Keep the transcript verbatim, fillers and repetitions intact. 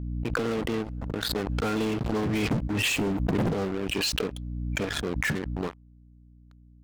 Nickelodeon was the only movie machine before registered as a trademark.